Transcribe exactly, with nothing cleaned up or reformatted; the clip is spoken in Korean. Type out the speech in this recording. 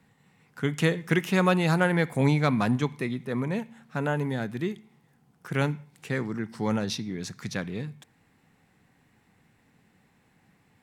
그렇게 그렇게 해야만이 하나님의 공의가 만족되기 때문에 하나님의 아들이 그렇게 우리를 구원하시기 위해서 그 자리에